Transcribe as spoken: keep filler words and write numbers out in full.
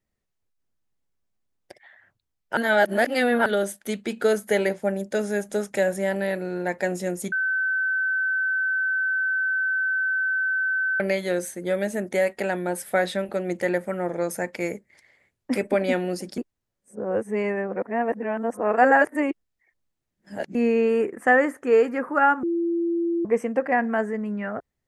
Ana Batman, que me los típicos telefonitos estos que hacían en la cancioncita con ellos. Yo me sentía que la más fashion con mi teléfono rosa que, que ponía musiquita. So, sí, de Brooklyn me tiró unos ojalá, sí. Y ¿sabes qué? Yo jugaba, que siento que eran más de niños.